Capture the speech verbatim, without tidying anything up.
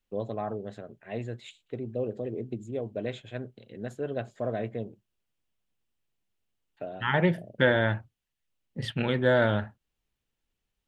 الوطن العربي مثلا عايزه تشتري الدوري الايطالي بقيت بتذيعه ببلاش عشان الناس ترجع تتفرج عليه تاني. ف عارف آه، اسمه ايه ده؟